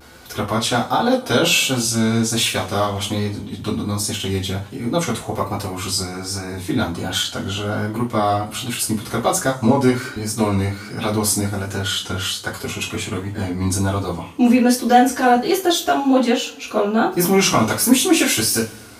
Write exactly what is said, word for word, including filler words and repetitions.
Podkarpacia, ale też z, ze świata, właśnie do, do nas jeszcze jedzie na przykład chłopak Mateusz z, z Finlandii aż, także grupa przede wszystkim podkarpacka, młodych, zdolnych, radosnych, ale też, też tak troszeczkę się robi międzynarodowo. Mówimy studencka, ale jest też tam młodzież szkolna? Jest młodzież szkolna, tak, zmieścimy się wszyscy.